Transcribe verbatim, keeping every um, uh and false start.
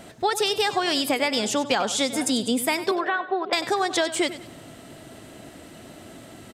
不过前一天侯友宜才在脸书表示自己已经三度让步，但柯文哲却